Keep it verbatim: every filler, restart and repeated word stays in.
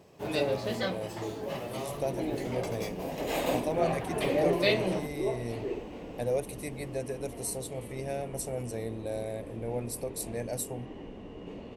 لا شنو بتاعتك قيمتها يعني. فطبعا اكيد في الارت فين؟ في ادوات كتير جدا تقدر تستثمر فيها، مثلا زي ال- اللي هو الستوكس اللي هي الاسهم.